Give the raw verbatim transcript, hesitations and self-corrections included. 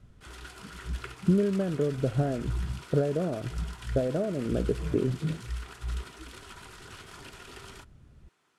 Millman rode behind. Ride on, ride on in majesty.